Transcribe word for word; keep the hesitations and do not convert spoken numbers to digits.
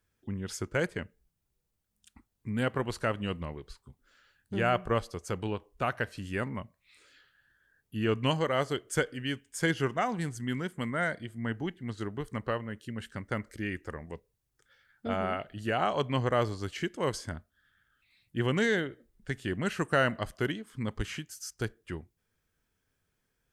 університеті не пропускав ні одного випуску. Mm-hmm. Я просто, це було так офігенно. І одного разу, це, і цей журнал, він змінив мене і в майбутньому зробив, напевно, якимось контент-крієйтором. От. Mm-hmm. А, я одного разу зачитувався, і вони такі, ми шукаємо авторів, напишіть статтю.